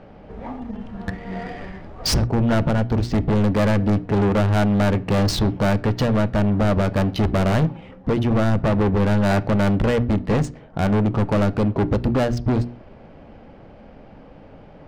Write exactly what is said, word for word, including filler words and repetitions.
Sakumna aparatur sipil negara di Kelurahan Margasuka, Kecamatan Babakan, Ciparai, poe Jumaah pabeberang ngakonan rapid test anu dikokolakeun ku petugas pus